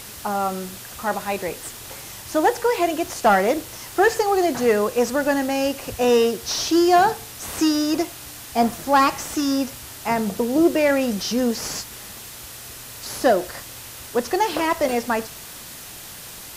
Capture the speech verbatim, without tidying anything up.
um, carbohydrates. So let's go ahead and get started. First thing we're going to do is we're going to make a chia seed and flaxseed and blueberry juice soak. What's going to happen is my